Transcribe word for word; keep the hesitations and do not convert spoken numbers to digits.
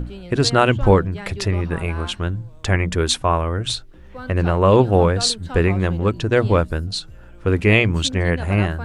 "It is not important," continued the Englishman, turning to his followers, and in a low voice bidding them look to their weapons, for the game was near at hand.